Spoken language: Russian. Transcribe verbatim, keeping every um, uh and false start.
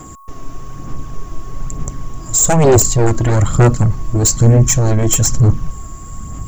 Особенности матриархата в истории человечества.